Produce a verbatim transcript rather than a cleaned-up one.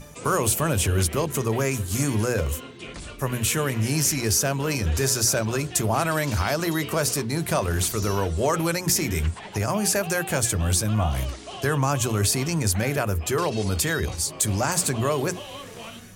Burrow's furniture is built for the way you live. From ensuring easy assembly and disassembly to honoring highly requested new colors for their award-winning seating, they always have their customers in mind. Their modular seating is made out of durable materials to last and grow with